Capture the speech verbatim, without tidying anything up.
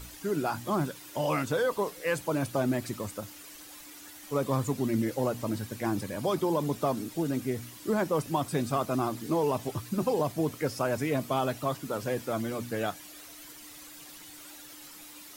Kyllä, on se, on se joko Espanjasta tai Meksikosta. Tuleekohan sukunimi olettamisesta känsereä? Voi tulla, mutta kuitenkin yksitoista matsin saatana nolla, nolla putkessa ja siihen päälle kaksikymmentäseitsemän minuuttia. Ja